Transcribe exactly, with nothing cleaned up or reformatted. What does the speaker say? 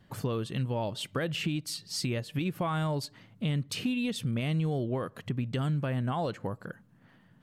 Workflows involve spreadsheets, C S V files, and tedious manual work to be done by a knowledge worker.